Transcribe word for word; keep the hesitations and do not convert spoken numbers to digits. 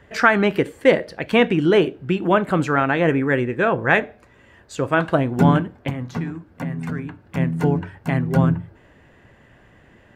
Try and make it fit. I can't be late. Beat one comes around, I got to be ready to go, right? So if I'm playing one and two and three and four and one